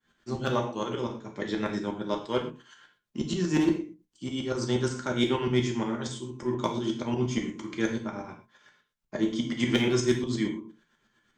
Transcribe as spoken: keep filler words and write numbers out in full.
um relatório, ela é capaz de analisar um relatório e dizer que as vendas caíram no mês de março por causa de tal motivo, porque a, a, a equipe de vendas reduziu.